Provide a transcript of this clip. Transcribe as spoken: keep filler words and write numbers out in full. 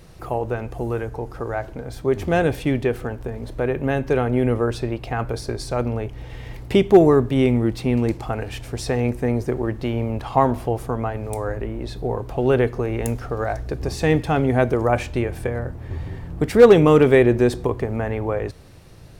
called then political correctness, which meant a few different things, but it meant that on university campuses suddenly people were being routinely punished for saying things that were deemed harmful for minorities or politically incorrect. At the same time, you had the Rushdie affair, which really motivated this book in many ways.